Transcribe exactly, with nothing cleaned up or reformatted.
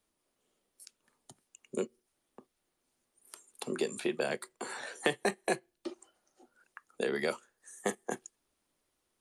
I'm getting feedback. There we go.